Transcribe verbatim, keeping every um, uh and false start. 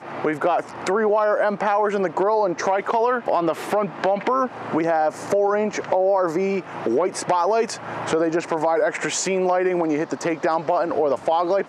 We've got three wire M powers in the grille and tricolor. On the front bumper, we have four inch O R V white spotlights. So they just provide extra scene lighting when you hit the takedown button or the fog light